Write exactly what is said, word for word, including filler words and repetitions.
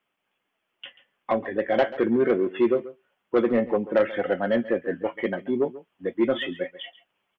Aunque de carácter muy reducido, pueden encontrarse remanentes del bosque nativo de pinos silvestres.